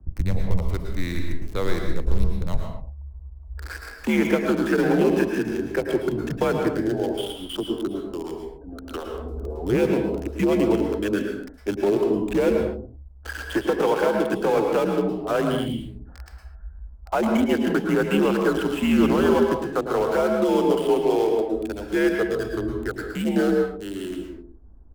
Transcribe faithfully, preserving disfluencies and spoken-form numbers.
Queríamos conocer qué sabe de la provincia, ¿no? Sí, el caso de Luciano Muñoz es el caso principal que tenemos nosotros en nuestro, en nuestro gobierno, en nuestra gestión, y bueno, también el, el Poder Judicial. Se está trabajando, se está avanzando, hay, hay líneas investigativas que han surgido nuevas, que se están trabajando, no solo en Neuquén, también en provincias vecinas. Eh,